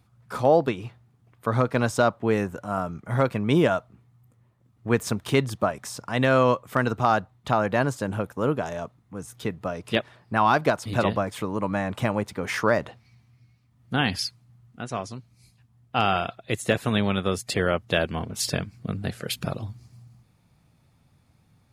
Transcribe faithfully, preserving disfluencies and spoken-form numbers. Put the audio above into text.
Colby for hooking us up with, um, hooking me up with some kids' bikes. I know a friend of the pod, Tyler Denniston, hooked the little guy up with kid bike. Yep. Now I've got some he pedal did. bikes for the little man. Can't wait to go shred. Nice. That's awesome. Uh, it's definitely one of those tear up dad moments, Tim, when they first pedal.